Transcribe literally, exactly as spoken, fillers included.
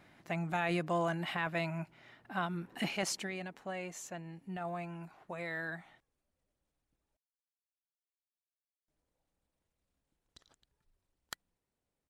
Something valuable in having um, a history in a place and knowing where